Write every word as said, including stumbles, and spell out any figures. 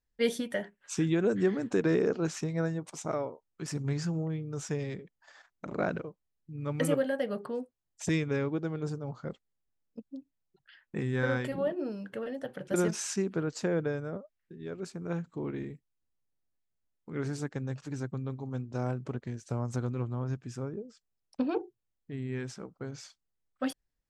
Viejita. Sí, yo, no- yo me enteré recién el año pasado y se me hizo muy, no sé, raro. No me Es lo... igual la de Goku. Sí, de Goku también lo hace una mujer. Ujú. Y Pero ya, qué y- buen, qué buena pero interpretación. sí, pero chévere, ¿no? Yo recién lo descubrí. Gracias a que Netflix sacó un documental porque estaban sacando los nuevos episodios. Ujú. Y eso, pues.